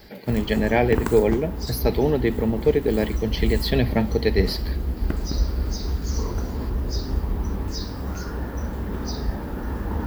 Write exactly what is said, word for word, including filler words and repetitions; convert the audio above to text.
Con il generale de Gaulle è stato uno dei promotori della riconciliazione franco-tedesca.